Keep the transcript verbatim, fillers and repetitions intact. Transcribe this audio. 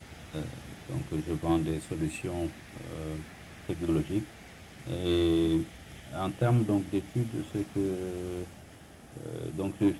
Euh, donc je vends des solutions euh, technologiques. Et en termes donc d'études, c'est que euh, donc je